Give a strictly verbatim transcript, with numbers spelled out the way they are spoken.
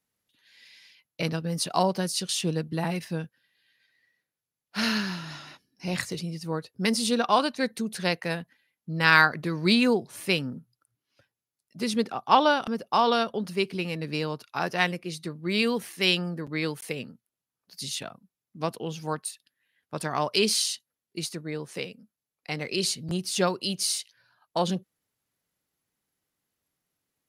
En dat mensen altijd zich zullen blijven hechten is niet het woord. Mensen zullen altijd weer toetrekken naar the real thing. Dus met alle, met alle ontwikkelingen in de wereld, uiteindelijk is the real thing the real thing. Dat is zo. Wat ons wordt, wat er al is, is the real thing. En er is niet zoiets als een